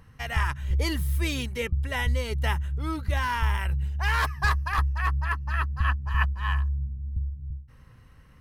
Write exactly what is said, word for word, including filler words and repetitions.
el fin del planeta Ugar.